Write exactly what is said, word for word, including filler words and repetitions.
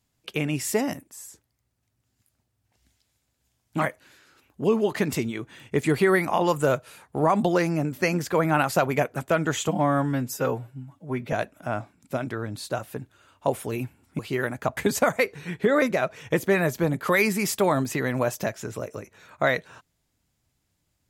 any sense. All right. We will continue. If you're hearing all of the rumbling and things going on outside, we got a thunderstorm, and so we got uh, thunder and stuff, and hopefully we'll hear in a couple years. All right, here we go. It's been it's been crazy storms here in West Texas lately. All right.